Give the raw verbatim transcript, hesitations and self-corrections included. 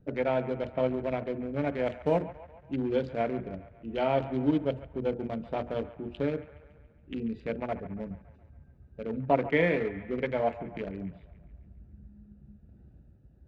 que era jo que estava jugant en aquell moment, aquell esport, i volia ser àrbitre. I ja als divuit vaig poder començar a fer els cursets i iniciar-me en aquest món. Però un per què jo crec que va sortir a dins.